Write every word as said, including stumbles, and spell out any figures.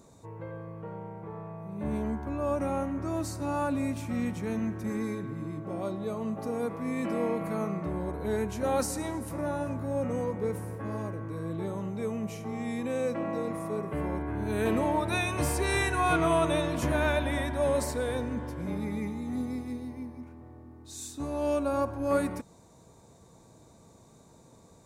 Implorando salici gentili, baglia un tepido candor, e già si infrangono beffarde le onde uncine del fervor, e nude insinuano nel gelido sentir. Sola puoi te